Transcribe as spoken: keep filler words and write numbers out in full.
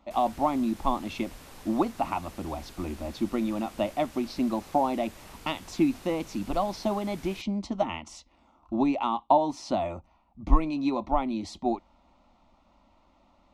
Our brand new partnership with the Haverfordwest Bluebirds, who bring you an update every single Friday at two thirty. But also, in addition to that, we are also bringing you a brand new sport